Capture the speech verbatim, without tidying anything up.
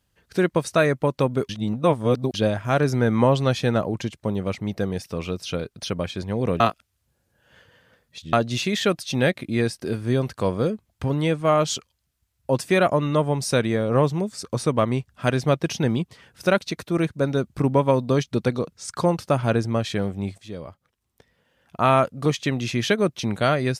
który powstaje po to, by uczynić dowód, że charyzmy można się nauczyć, ponieważ mitem jest to, że trze- trzeba się z nią urodzić. A, a dzisiejszy odcinek jest wyjątkowy, ponieważ otwiera on nową serię rozmów z osobami charyzmatycznymi, w trakcie których będę próbował dojść do tego, skąd ta charyzma się w nich wzięła. A gościem dzisiejszego odcinka jest